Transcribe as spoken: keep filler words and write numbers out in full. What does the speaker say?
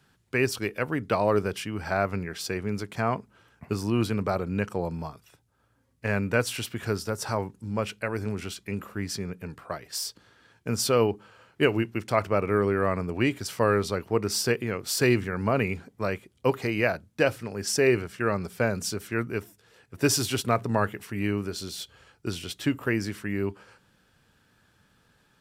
basically every dollar that you have in your savings account is losing about a nickel a month. And that's just because that's how much everything was just increasing in price. And so, you know, we, we've talked about it earlier on in the week as far as like what does sa- you know save your money. Like, okay, yeah, definitely save if you're on the fence. If you're if if this is just not the market for you, this is this is just too crazy for you.